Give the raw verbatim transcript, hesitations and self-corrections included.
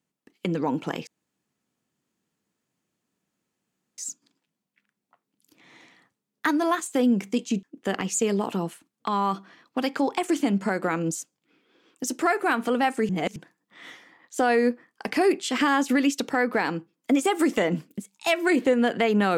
in the wrong place. And the last thing that you that I see a lot of are what I call everything programs. There's a program full of everything. So a coach has released a program and it's everything. It's everything that they know.